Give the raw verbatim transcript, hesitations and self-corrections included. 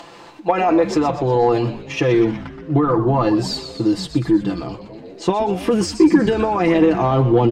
why not mix it up a little and show you where it was for the speaker demo. So for the speaker demo, I had it on one